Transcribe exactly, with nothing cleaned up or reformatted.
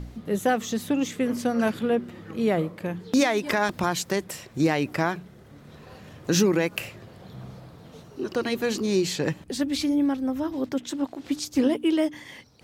Zawsze sól święcona, chleb i jajka. Jajka, pasztet, jajka, żurek. No to najważniejsze. Żeby się nie marnowało, to trzeba kupić tyle, ile